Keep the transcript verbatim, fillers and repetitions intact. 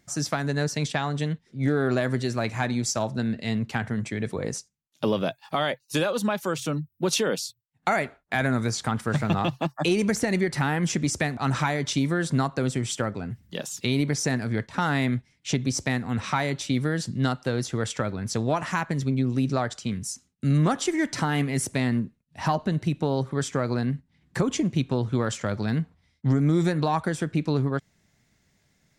is finding those things challenging. Your leverage is like, how do you solve them in counterintuitive ways? I love that. All right. So that was my first one. What's yours? All right. I don't know if this is controversial or not. eighty percent of your time should be spent on high achievers, not those who are struggling. Yes. eighty percent of your time should be spent on high achievers, not those who are struggling. So what happens when you lead large teams? Much of your time is spent helping people who are struggling, coaching people who are struggling, removing blockers for people who are